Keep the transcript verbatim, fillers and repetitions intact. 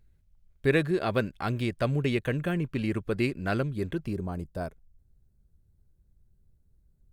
பிறகு அவன் அங்கே தம்முடைய கண்காணிப்பில் இருப்பதே நலம் என்று தீர்மானித்தார்.